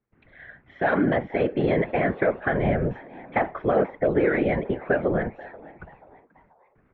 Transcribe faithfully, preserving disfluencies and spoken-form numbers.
Some Messapian anthroponyms have close Illyrian equivalents.